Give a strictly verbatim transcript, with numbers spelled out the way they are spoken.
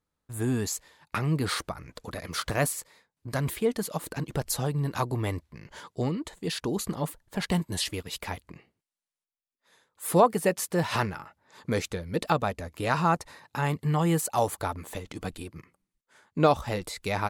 nervös, angespannt oder im Stress, dann fehlt es oft an überzeugenden Argumenten und wir stoßen auf Verständnisschwierigkeiten. Vorgesetzte Hanna möchte Mitarbeiter Gerhard ein neues Aufgabenfeld übergeben. Noch hält Gerhard